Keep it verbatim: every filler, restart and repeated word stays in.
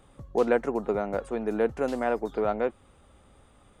ஒரு லெட்டர் கொடுத்துருக்காங்க. ஸோ இந்த லெட்டர் வந்து மேலே கொடுத்துருக்காங்க.